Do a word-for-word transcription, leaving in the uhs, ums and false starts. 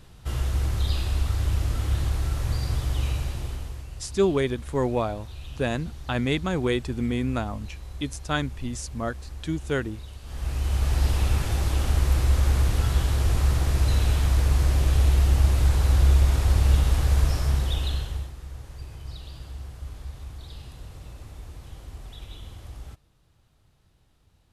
Still waited for a while. Then, I made my way to the main lounge. Its timepiece marked two thirty.